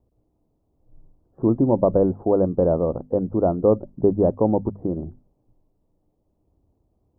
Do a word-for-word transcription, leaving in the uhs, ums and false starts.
Su último papel fue el emperador en Turandot de Giacomo Puccini.